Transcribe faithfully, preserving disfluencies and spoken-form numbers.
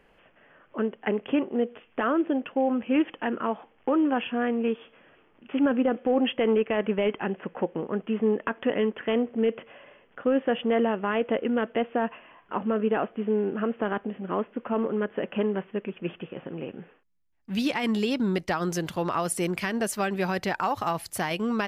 Und ein Kind mit Down-Syndrom hilft einem auch unwahrscheinlich, sich mal wieder bodenständiger die Welt anzugucken und diesen aktuellen Trend mit größer, schneller, weiter, immer besser, auch mal wieder aus diesem Hamsterrad ein bisschen rauszukommen und mal zu erkennen, was wirklich wichtig ist im Leben. Wie ein Leben mit Down-Syndrom aussehen kann, das wollen wir heute auch aufzeigen.